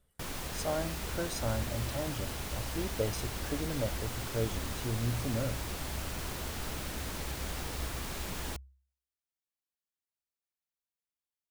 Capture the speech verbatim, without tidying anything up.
Sine, cosine, and tangent are three basic trigonometric equations you'll need to know.